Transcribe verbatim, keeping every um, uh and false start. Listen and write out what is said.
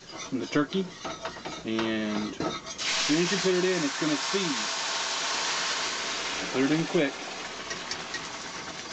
from the turkey, and as soon as you put it in, it's going to seethe. Put it in quick.